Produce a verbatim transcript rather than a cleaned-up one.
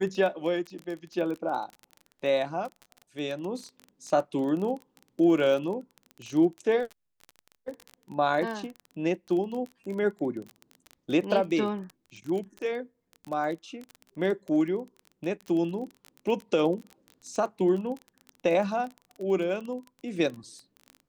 repetir, vou repetir a letra A. Terra, Vênus, Saturno, Urano, Júpiter, Marte, ah. Netuno e Mercúrio. Letra Netuno. B. Júpiter, Marte, Mercúrio, Netuno, Plutão, Saturno, Terra, Urano e Vênus.